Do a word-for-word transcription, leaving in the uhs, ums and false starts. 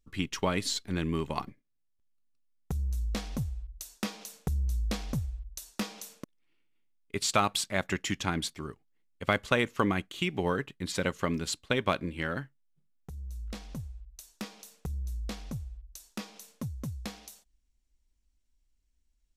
repeat twice, and then move on. It stops after two times through. If I play it from my keyboard instead of from this play button here,